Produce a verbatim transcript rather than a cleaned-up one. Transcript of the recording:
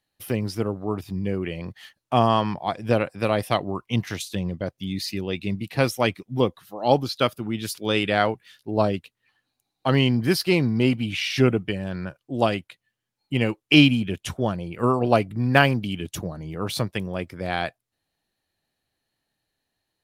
things that are worth noting um that that I thought were interesting about the U C L A game, because like, look, for all the stuff that we just laid out, like, I mean, this game maybe should have been like, you know, eighty to twenty or like ninety to twenty or something like that.